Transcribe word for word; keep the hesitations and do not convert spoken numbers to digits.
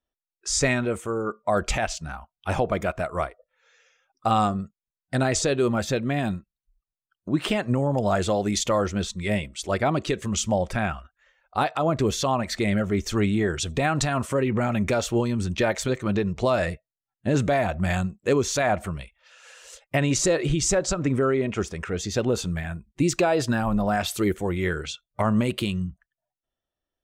Santa for our test now. I hope I got that right. Um, and I said to him, I said, man, we can't normalize all these stars missing games. Like, I'm a kid from a small town. I, I went to a Sonics game every three years. If downtown Freddie Brown and Gus Williams and Jack Spickman didn't play, it was bad, man. It was sad for me. And he said he said something very interesting, Chris. He said, listen, man, these guys now in the last three or four years are making